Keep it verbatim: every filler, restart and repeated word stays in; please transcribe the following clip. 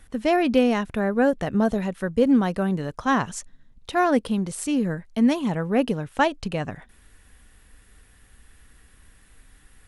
The very day after I wrote that Mother had forbidden my going to the class, Charlie came to see her, and they had a regular fight together.